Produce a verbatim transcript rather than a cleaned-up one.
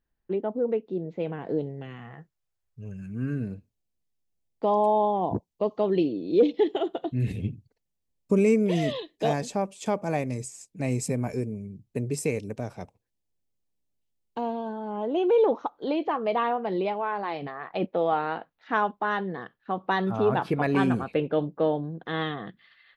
ลี่ก็เพิ่งไปกินเซมาอึนมาอืมก็ก็เกาหลี อืมคุณลี่มี อ่าก็ชอบชอบอะไรในในเซมาอื่นเป็นพิเศษหรือเปล่าครับเออลี่ไม่รู้เขาลี่จำไม่ได้ว่ามันเรียกว่าอะไรนะไอตัวข้าวปั้นอะข้าวปั้นอ๋อที่แบบเขาคิมารีปั้นออกมาเป็นกลมๆอ่า